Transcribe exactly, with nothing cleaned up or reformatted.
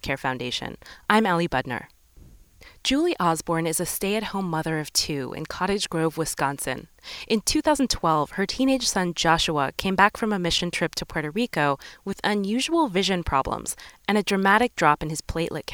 Care Foundation. I'm Allie Budner. Julie Osborne is a stay-at-home mother of two in Cottage Grove, Wisconsin. In two thousand twelve, her teenage son Joshua came back from a mission trip to Puerto Rico with unusual vision problems and a dramatic drop in his platelet count.